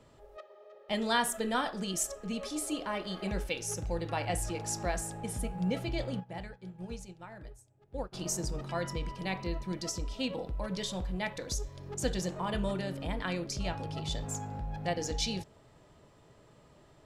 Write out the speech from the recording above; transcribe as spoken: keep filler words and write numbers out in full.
And last but not least, the P C I E interface supported by S D Express is significantly better in noisy environments, or cases when cards may be connected through a distant cable or additional connectors, such as in automotive and I O T applications. That is achieved